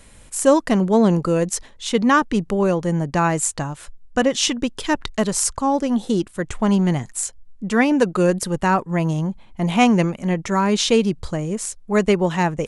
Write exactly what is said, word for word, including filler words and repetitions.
Silk and woolen goods should not be boiled in the dye stuff, but it should be kept at a scalding heat for twenty minutes. Drain the goods without wringing and hang them in a dry, shady place where they will have the